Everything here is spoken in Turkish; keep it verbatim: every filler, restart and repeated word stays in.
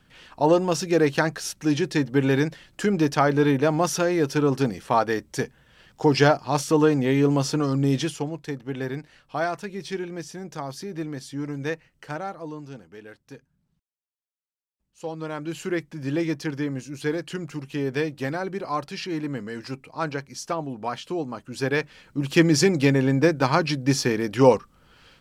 Alınması gereken kısıtlayıcı tedbirlerin tüm detaylarıyla masaya yatırıldığını ifade etti. Koca, hastalığın yayılmasını önleyici somut tedbirlerin hayata geçirilmesinin tavsiye edilmesi yönünde karar alındığını belirtti. Son dönemde sürekli dile getirdiğimiz üzere tüm Türkiye'de genel bir artış eğilimi mevcut. Ancak İstanbul başta olmak üzere ülkemizin genelinde daha ciddi seyrediyor.